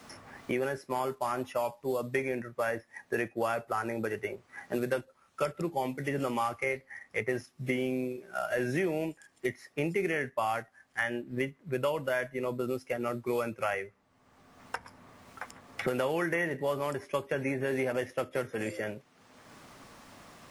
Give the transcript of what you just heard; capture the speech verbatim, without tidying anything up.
Even a small pawn shop to a big enterprise, they require planning, budgeting. And with the cut-through competition in the market, it is being uh, assumed it's integrated part, and with, without that, you know, business cannot grow and thrive. So in the old days, it was not structured. These days, we have a structured solution.